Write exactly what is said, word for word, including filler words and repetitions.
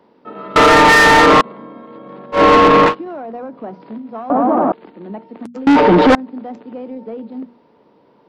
Sure, there were questions all over from the Mexican police, insurance investigators, agents.